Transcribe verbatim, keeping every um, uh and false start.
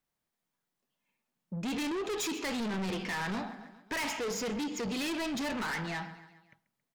Divenuto cittadino americano, presta il servizio di leva in Germania.